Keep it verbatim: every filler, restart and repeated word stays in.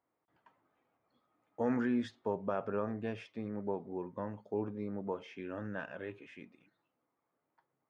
عمری است با ببران گشتیم و با گرگان خوردیم و با شیران نعره کشیدیم.